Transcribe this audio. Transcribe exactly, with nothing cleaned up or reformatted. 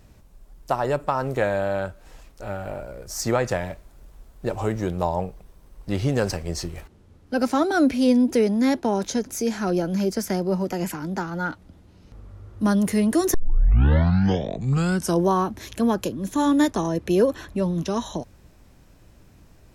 帶一班嘅誒、呃、示威者入去元朗，而牽引成件事嘅。嗱，個訪問片段呢播出之後，引起咗社會好大嘅反彈啦。民權觀察呢就話咁話，警方呢代表用咗何